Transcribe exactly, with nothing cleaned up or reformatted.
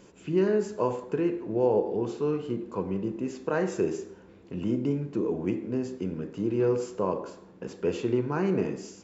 Fears of trade war also hit commodities prices, leading to a weakness in materials stocks, especially miners.